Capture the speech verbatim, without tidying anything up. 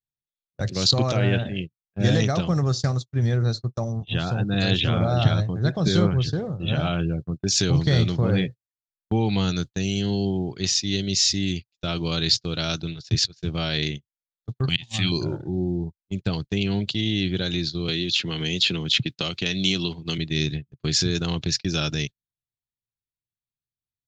É que só aí, assim. E é, é legal então. Quando você é um dos primeiros a escutar um, um já, som. Né, já, já aconteceu. Já aconteceu com você? Já, é? já aconteceu. Com quem não foi? Nem... Pô, mano, tem o, esse M C que tá agora estourado, não sei se você vai conhecer o, o... Então, tem um que viralizou aí ultimamente no TikTok, é Nilo o nome dele. Depois você dá uma pesquisada aí.